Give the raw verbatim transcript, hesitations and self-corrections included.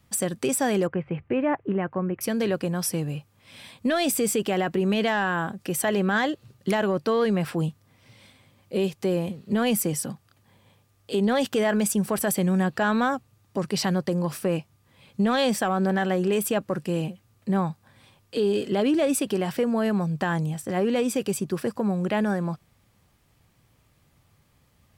certeza de lo que se espera y la convicción de lo que no se ve. No es ese que a la primera que sale mal, largo todo y me fui. Este, no es eso. Eh, no es quedarme sin fuerzas en una cama porque ya no tengo fe. No es abandonar la iglesia porque... No. Eh, la Biblia dice que la fe mueve montañas. La Biblia dice que si tu fe es como un grano de mostaza,